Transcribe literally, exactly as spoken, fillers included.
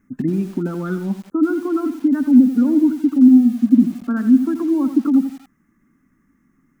matrícula o algo. Solo el color que era como plomo, así como gris. Para mí fue como así como